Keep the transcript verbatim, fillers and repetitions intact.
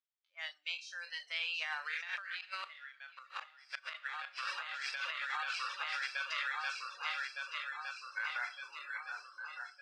and make sure that they uh, remember you and remember, remember, remember, remember, remember, remember, remember, remember, remember, remember, remember, remember, remember, remember, remember,